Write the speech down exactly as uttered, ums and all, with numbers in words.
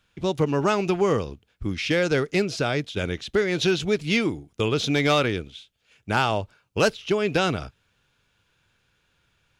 People from around the world who share their insights and experiences with you, the listening audience. Now, let's join Donna.